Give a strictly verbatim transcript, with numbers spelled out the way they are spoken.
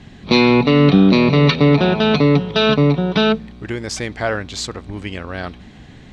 We're doing the same pattern, just sort of moving it around.